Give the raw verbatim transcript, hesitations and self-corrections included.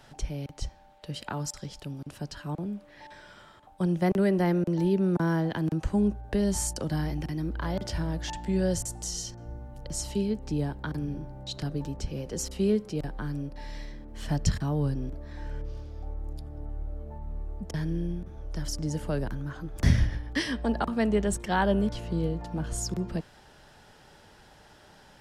durch Ausrichtung und Vertrauen. Und wenn du in deinem Leben mal an einem Punkt bist oder in deinem Alltag spürst, es fehlt dir an Stabilität, es fehlt dir an Vertrauen, dann darfst du diese Folge anmachen. Und auch wenn dir das gerade nicht fehlt, mach super.